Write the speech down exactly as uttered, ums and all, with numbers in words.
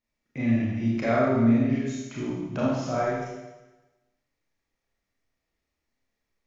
and Ricardo manages to downsize